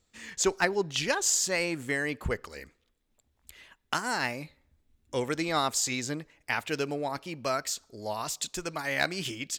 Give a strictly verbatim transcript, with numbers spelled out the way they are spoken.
So I will just say very quickly, I, over the offseason, after the Milwaukee Bucks lost to the Miami Heat,